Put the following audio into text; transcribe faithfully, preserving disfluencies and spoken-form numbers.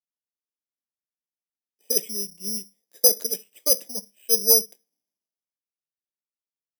Гляди, как растет мой живот.